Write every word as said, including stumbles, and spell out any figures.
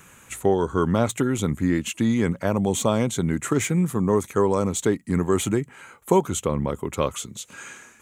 For her master's and P H D in animal science and nutrition from North Carolina State University, focused on mycotoxins.